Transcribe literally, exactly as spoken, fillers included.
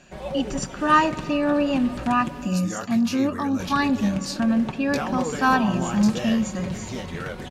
It described theory and practice and drew on findings from empirical studies and cases.